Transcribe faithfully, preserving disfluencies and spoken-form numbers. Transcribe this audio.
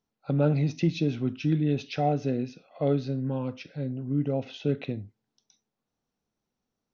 Among his teachers were Julius Chazes, Ozan March, and Rudolf Serkin.